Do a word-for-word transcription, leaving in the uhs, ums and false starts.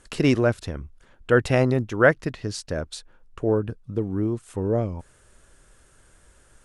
Kitty left him. D'Artagnan directed his steps toward the Rue Férou.